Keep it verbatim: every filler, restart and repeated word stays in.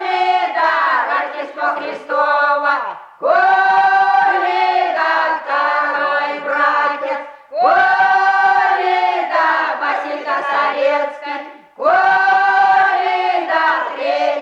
Рождество Христово, коляда, второй братец, коляда, Василька Советский, коляда, третий.